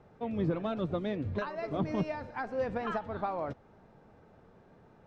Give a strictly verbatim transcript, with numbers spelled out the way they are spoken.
Son mis hermanos también. Alex Vamos. Díaz, a su defensa, por favor.